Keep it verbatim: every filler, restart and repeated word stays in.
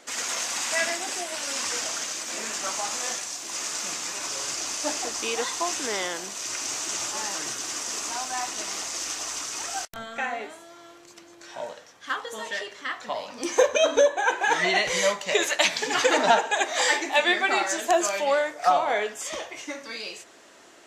A beautiful moon. Guys, call it. How does Bullshit. that keep happening? Read it and okay. Everybody just has four cards. Oh. Three aces.